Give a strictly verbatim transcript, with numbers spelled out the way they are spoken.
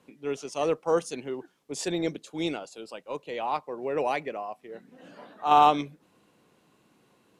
there was this other person who was sitting in between us. It was like, okay, awkward. Where do I get off here? Um,